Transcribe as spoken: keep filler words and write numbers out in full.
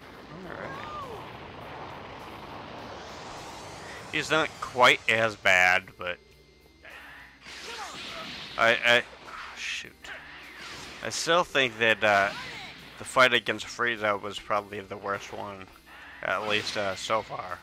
Alright. He's not quite as bad, but... I... I oh, shoot. I still think that uh, the fight against Frieza was probably the worst one, at least uh, so far.